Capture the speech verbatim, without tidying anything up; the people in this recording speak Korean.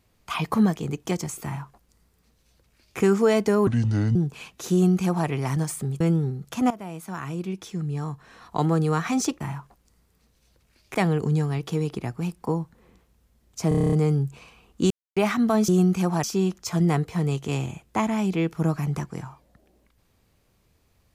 달콤하게 느껴졌어요. 그 후에도 우리는 긴 대화를 나눴습니다. 은 캐나다에서 아이를 키우며 어머니와 한식가요. 식당을 운영할 계획이라고 했고 저는 일에 한 번씩 긴 대화씩 전 남편에게 딸아이를 보러 간다고요.